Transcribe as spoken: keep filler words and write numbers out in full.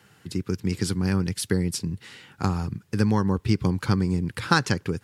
deep with me because of my own experience and um, the more and more people I'm coming in contact with.